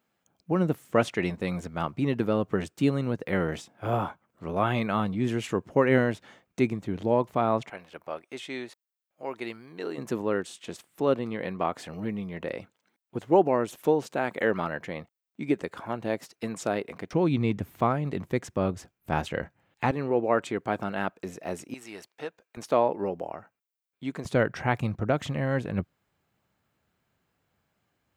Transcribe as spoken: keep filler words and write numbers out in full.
One of the frustrating things about being a developer is dealing with errors. Ugh, relying on users to report errors, digging through log files, trying to debug issues, or getting millions of alerts just flooding your inbox and ruining your day. With Rollbar's full-stack error monitoring, you get the context, insight, and control you need to find and fix bugs faster. Adding Rollbar to your Python app is as easy as pip install Rollbar. You can start tracking production errors and